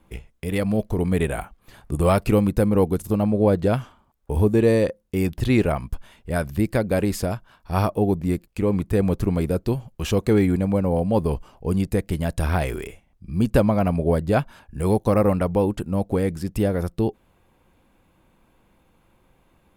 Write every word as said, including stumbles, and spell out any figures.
ĩrĩa mũkũrũmĩrĩra. Thutha wa kilomita mĩrongo ĩtatũ na mũgwanja, ũhũthĩre A three ramp ya Thika Garissa, haha ũgũthiĩ kilomita ĩmwe turuma ithatũ, ũcoke wĩyune mwena wa ũmotho ũnyite Kenyatta Highway. Mita magana mũgwanja nĩ ũgũkora roundabout no kwa exit ya gatatũ